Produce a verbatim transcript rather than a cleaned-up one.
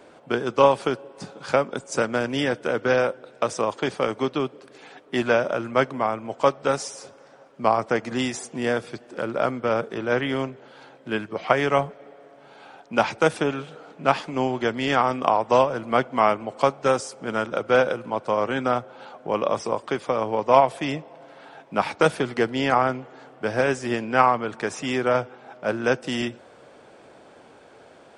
بإضافة ثمانية آباء أساقفة جدد إلى المجمع المقدس مع تجليس نيافة الأنبا إلاريون للبحيرة. نحتفل نحن جميعا أعضاء المجمع المقدس من الآباء المطارنة والأساقفة وضعفي، نحتفل جميعا بهذه النعم الكثيرة التي